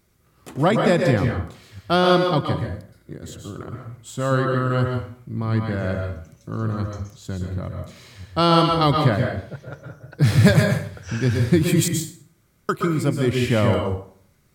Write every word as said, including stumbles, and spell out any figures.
Write, Write that, that down. down. Um, okay. okay. Yes, Erna. Sorry, Erna. My bad. Erna Sencup. Um, okay. The workings of this show